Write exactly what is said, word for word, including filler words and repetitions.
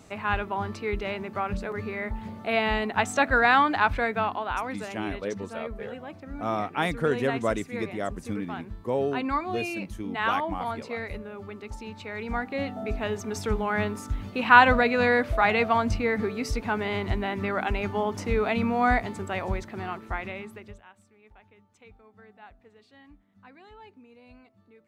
They had a volunteer day and they brought us over here, and I stuck around after I got all the hours that I needed because I really liked everyone uh, here. I encourage really everybody, nice if you get the opportunity, go I normally listen to now Black volunteer Mafia in the Winn-Dixie Charity Market because Mister Lawrence, he had a regular Friday volunteer who used to come in, and then they were unable to anymore, and since I always come in on Fridays, they just asked me if I could take over that position. I really like meeting new